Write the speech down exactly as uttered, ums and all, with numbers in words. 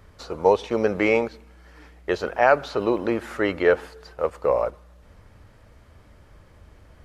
of most human beings is an absolutely free gift of God.